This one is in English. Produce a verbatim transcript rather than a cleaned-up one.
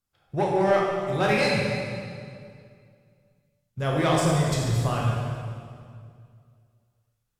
what we're letting in. Now we also need to define it.